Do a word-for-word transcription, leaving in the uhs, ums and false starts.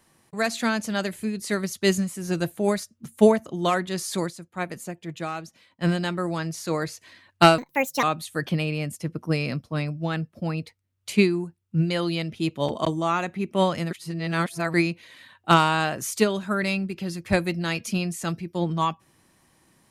Restaurants and other food service businesses are the fourth, fourth largest source of private sector jobs and the number one source of first jobs for Canadians, typically employing one point two million people. A lot of people in, the, in our country uh, still hurting because of COVID nineteen. Some people not